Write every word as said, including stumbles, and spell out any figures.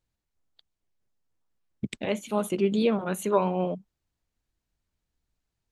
Ouais, c'est bon, c'est le lion. C'est bon.